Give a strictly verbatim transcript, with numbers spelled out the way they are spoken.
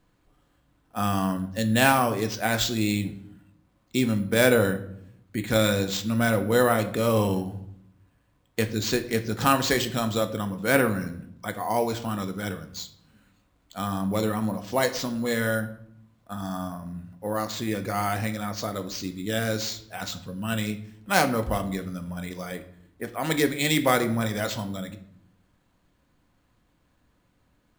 Um, and now it's actually even better because no matter where I go, if the if the conversation comes up that I'm a veteran, like I always find other veterans. Um, whether I'm on a flight somewhere, um, or I'll see a guy hanging outside of a C V S asking for money, and I have no problem giving them money. Like if I'm gonna give anybody money, that's what I'm gonna give.